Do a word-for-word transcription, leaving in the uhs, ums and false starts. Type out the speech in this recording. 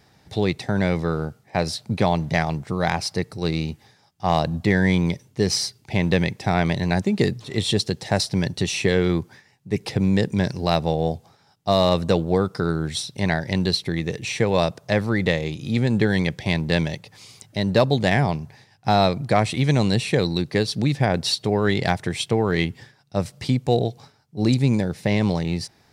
Employee turnover has gone down drastically uh, during this pandemic time. And I think it, it's just a testament to show the commitment level of the workers in our industry that show up every day, even during a pandemic, and double down. Uh, gosh, even on this show, Lucas, we've had story after story of people leaving their families